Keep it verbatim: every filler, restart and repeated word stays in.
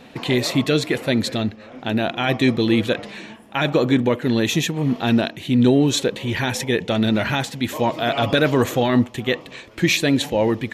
the case. He does get things done, and I, I do believe that I've got a good working relationship with him, and that he knows that he has to get it done, and there has to be for, a, a bit of a reform to get push things forward. Because